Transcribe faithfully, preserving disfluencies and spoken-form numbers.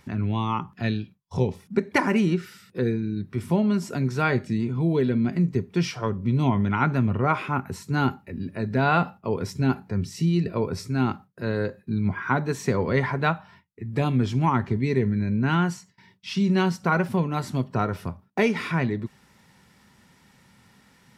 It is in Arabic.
أنواع الخوف. بالتعريف البرفورمانس انكزايتي هو لما أنت بتشعر بنوع من عدم الراحة أثناء الأداء أو أثناء تمثيل أو أثناء المحادثة أو أي حدا قدام مجموعة كبيرة من الناس، شي ناس تعرفها وناس ما بتعرفها. أي حالة